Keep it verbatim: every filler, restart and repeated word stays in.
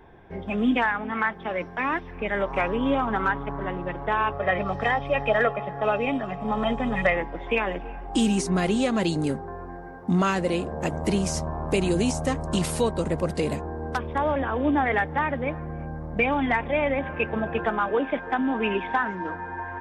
Dije, mira, una marcha de paz, que era lo que había, una marcha por la libertad, por la democracia, que era lo que se estaba viendo en ese momento en las redes sociales. Iris María Mariño, madre, actriz, periodista y fotoreportera. Pasado la una de la tarde, veo en las redes que como que Camagüey se está movilizando.